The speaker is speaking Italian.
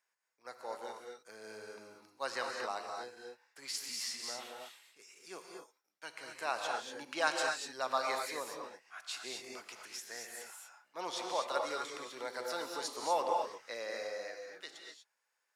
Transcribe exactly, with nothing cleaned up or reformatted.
una cover eh, quasi unplugged, tristissima. Io, io per carità, cioè, mi piace la variazione, ma accidenti, ma che tristezza. Ma non si può tradire lo spirito di una canzone in questo modo. Eh, invece